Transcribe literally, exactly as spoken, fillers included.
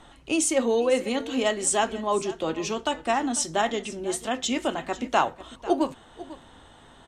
encerrou o evento realizado no Auditório J K, na cidade administrativa, na capital. O governo